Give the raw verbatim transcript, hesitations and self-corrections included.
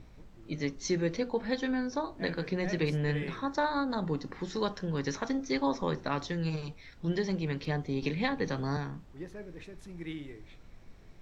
이제 집을 테이크업 해주면서 내가 걔네 집에 있는 하자나 뭐 이제 보수 같은 거 이제 사진 찍어서 이제 나중에 문제 생기면 걔한테 얘기를 해야 되잖아.